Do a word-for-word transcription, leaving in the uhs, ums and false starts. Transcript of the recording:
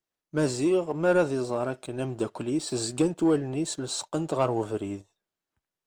Maziɣ mi ara d-iẓer akken amdakel-is zgant wallen-is leṣqent ɣer ubrid.